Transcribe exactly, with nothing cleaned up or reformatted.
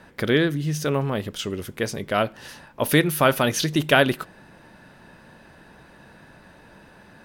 Grill, wie hieß der nochmal? Ich habe es schon wieder vergessen, egal. Auf jeden Fall fand ich es richtig geil. Ich